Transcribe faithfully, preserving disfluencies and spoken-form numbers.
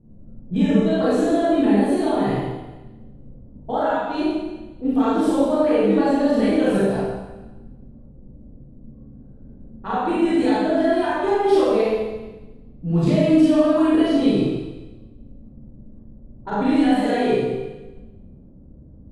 ये रुपए पैसे मैंने अपनी मेहनत से कमाए हैं, और आपकी इन फालतू शौकों पर मैं एक भी पैसा खर्च नहीं कर सकता। आपकी तीर्थ यात्रा जाने आपके अपने शौक है, मुझे इन चीजों में कोई इंटरेस्ट नहीं। आप प्लीज यहाँ से जाइए।